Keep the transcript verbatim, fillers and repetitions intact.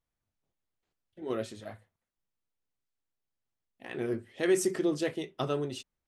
Kim uğraşacak? Yani hevesi kırılacak adamın işi.